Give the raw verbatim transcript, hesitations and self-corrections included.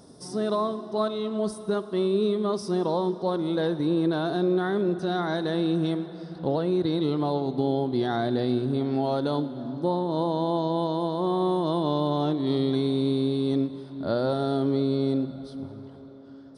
صراط المستقيم صراط الذين أنعمت عليهم غير المغضوب عليهم ولا الضالين آمين.